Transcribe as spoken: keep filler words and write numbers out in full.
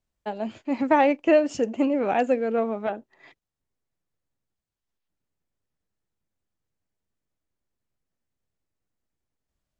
فعلا. في حاجات كده بتشدني، ببقى عايزة اجربها فعلا.